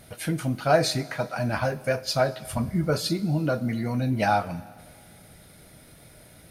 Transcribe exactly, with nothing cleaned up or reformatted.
fünfunddreißig hat eine Halbwertszeit von über siebenhundert Millionen Jahren.